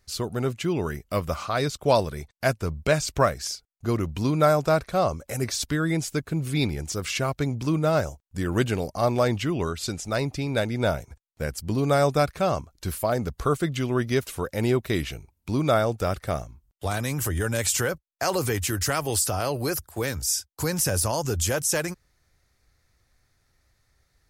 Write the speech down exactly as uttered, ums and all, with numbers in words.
Assortment of jewelry of the highest quality at the best price. Go to Blue Nile dot com and experience the convenience of shopping Blue Nile, the original online jeweler since nineteen ninety-nine. That's Blue Nile dot com to find the perfect jewelry gift for any occasion. Blue Nile dot com. Planning for your next trip? Elevate your travel style with Quince. Quince has all the jet-setting...